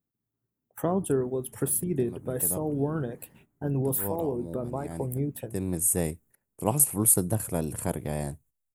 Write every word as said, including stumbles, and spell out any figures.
Crowther was preceded by كده Saul Wernick and was التجارة followed by عموما Michael يعني Newton. بتتم ازاي؟ تلاحظ الفلوس الداخلة اللي خارجة يعني